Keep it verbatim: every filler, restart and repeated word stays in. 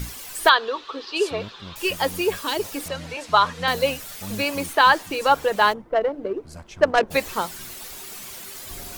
ਸਾਨੂੰ ਖੁਸ਼ੀ ਹੈ ਕਿ ਅਸੀਂ ਹਰ ਕਿਸਮ ਦੇ ਵਾਹਨਾਂ ਲਈ ਬੇਮਿਸਾਲ ਸੇਵਾ ਪ੍ਰਦਾਨ ਕਰਨ ਲਈ ਸਮਰਪਿਤ ਹਾਂ।